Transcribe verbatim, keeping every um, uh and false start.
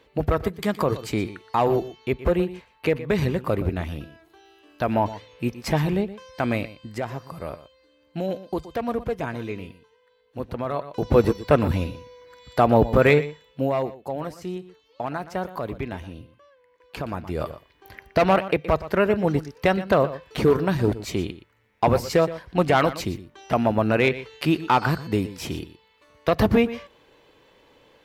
ମୁଁ ପ୍ରତିଜ୍ଞା କରୁଛି ଆଉ ଏପରି କେବେ ହେଲେ କରିବି ନାହିଁ। ତମ ଇଚ୍ଛା ହେଲେ ତମେ ଯାହା କର। ମୁଁ ଉତ୍ତମ ରୂପେ ଜାଣିଲିଣି ମୁଁ ତୁମର ଉପଯୁକ୍ତ ନୁହେଁ। ତମ ଉପରେ ମୁଁ ଆଉ କୌଣସି ଅନାଚାର କରିବି ନାହିଁ। କ୍ଷମା ଦିଅ। ତମର ଏ ପତ୍ରରେ ମୁଁ ନିତ୍ୟାନ୍ତ କ୍ଷୁର୍ଣ୍ଣ ହେଉଛି। ଅବଶ୍ୟ ମୁଁ ଜାଣୁଛି ତମ ମନରେ କି ଆଘାତ ଦେଇଛି, ତଥାପି